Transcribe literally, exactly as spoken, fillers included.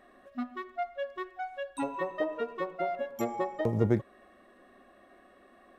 The big